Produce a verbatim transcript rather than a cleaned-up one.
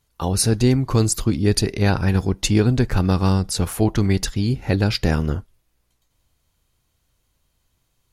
Außerdem konstruierte er eine rotierende Kamera zur Fotometrie heller Sterne.